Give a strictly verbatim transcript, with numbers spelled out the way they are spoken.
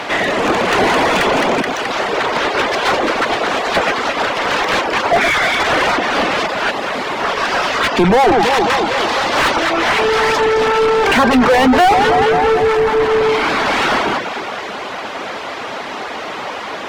Move. Kevin Granville.